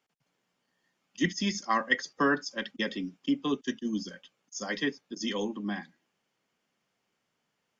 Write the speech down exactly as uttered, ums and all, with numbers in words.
Gypsies are experts at getting people to do that, cited the old man.